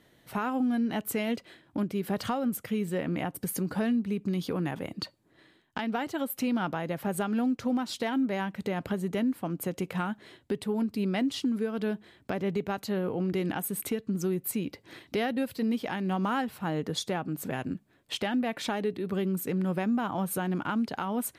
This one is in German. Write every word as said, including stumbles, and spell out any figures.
Erfahrungen erzählt und die Vertrauenskrise im Erzbistum Köln blieb nicht unerwähnt. Ein weiteres Thema bei der Versammlung: Thomas Sternberg, der Präsident vom Z D K, betont die Menschenwürde bei der Debatte um den assistierten Suizid. Der dürfte nicht ein Normalfall des Sterbens werden. Sternberg scheidet übrigens im November aus seinem Amt aus,